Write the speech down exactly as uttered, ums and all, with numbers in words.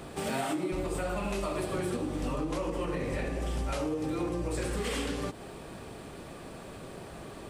আমি খচৰাখন পাব্লিছ কৰিছোঁ নৱেম্বৰৰ ওঠৰ তাৰিখে আৰু প্ৰচেছটো